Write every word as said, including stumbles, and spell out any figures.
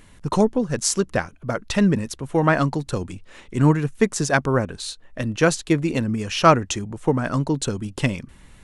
The corporal had slipped out about ten minutes before my Uncle Toby in order to fix his apparatus and just give the enemy a shot or two before my Uncle Toby came.